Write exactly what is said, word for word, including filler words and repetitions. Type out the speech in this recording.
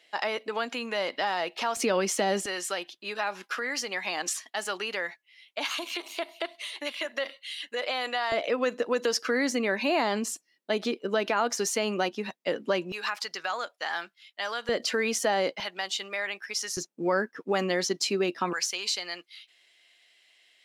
I, the one thing that uh, Kelsey always says is like, you have careers in your hands as a leader. the, the, and uh, it, with with those careers in your hands, like like Alex was saying, like you like you have to develop them. And I love that Teresa had mentioned merit increases work when there's a two-way conversation. And